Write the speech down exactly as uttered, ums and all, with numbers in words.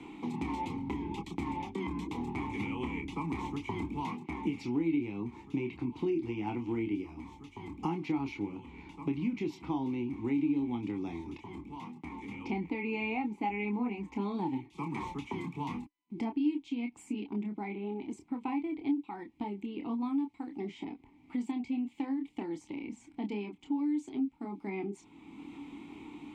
In L A, some restrictions apply. It's radio made completely out of radio. I'm Joshua, but you just call me Radio Wonderland. ten thirty a m Saturday mornings till eleven. Some restrictions apply. W G X C Underwriting is provided in part by the Olana Partnership, presenting Third Thursdays, a day of tours and programs